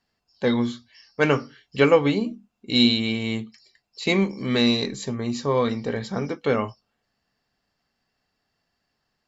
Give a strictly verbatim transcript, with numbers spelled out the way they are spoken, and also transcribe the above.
¿Te gus- Bueno, yo lo vi y sí me, se me hizo interesante, pero